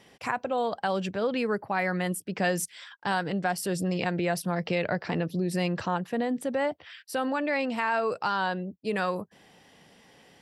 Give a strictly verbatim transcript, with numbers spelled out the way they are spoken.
capital eligibility requirements because um, investors in the M B S market are kind of losing confidence a bit. So I'm wondering how, um, you know,